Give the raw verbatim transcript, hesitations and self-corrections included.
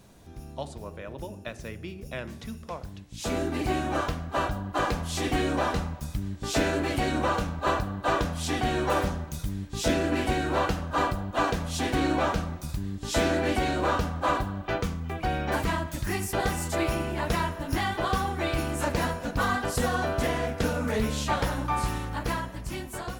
Also available, S A B and two-part. Shoo-be-doo-wop-bop-bop, shoo-doo-wop. Shoo-be-doo-wop-bop-bop, shoo-doo-wop. Shoo-be-doo-wop-bop-bop, shoo-doo-wop. Shoo-be-doo-wop-bop. I got the Christmas tree, I got the memories, I got the bunch of decorations, I got the tinsel